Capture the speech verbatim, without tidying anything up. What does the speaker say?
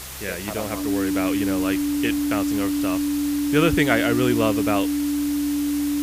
Yeah, you don't have to worry about, you know, like, it bouncing over stuff. The other thing I, I really love about